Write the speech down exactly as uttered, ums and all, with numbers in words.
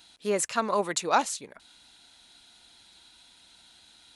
He has come over to us, you know.